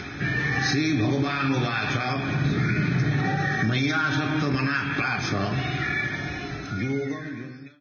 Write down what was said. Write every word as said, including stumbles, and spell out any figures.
श्री भगवान उवाच मय्या सक्त मना पास योगम